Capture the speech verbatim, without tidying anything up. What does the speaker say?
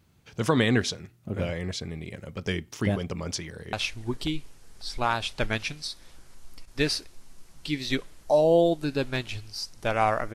They're from Anderson, okay. uh, Anderson, Indiana, but they frequent yeah. the Muncie area. Slash wiki slash dimensions. This gives you all the dimensions that are available.